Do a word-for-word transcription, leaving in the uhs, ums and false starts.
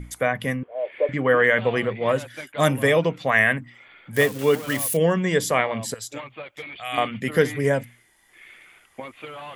back in February, I believe it was, unveiled a plan that would reform the asylum system um, because we have